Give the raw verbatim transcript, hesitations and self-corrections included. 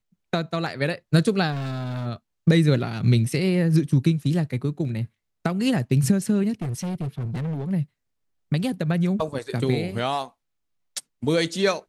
tao tao lại với đấy. Nói chung là bây giờ là mình sẽ dự trù kinh phí là cái cuối cùng này. Tao nghĩ là tính sơ sơ nhá, tiền xe, tiền phòng, ăn uống này. Mày nghĩ là tầm bao nhiêu? Không phải dự trù phải không? mười triệu.